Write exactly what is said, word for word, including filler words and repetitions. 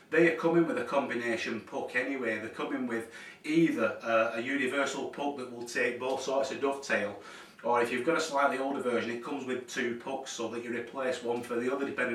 They are coming with a combination puck anyway. They're coming with either a, a universal puck that will take both sorts of dovetail, or if you've got a slightly older version, it comes with two pucks so that you replace one for the other depending